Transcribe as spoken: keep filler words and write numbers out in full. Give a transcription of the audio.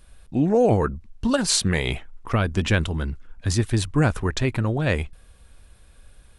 "Lord bless me!" cried the gentleman, as if his breath were taken away.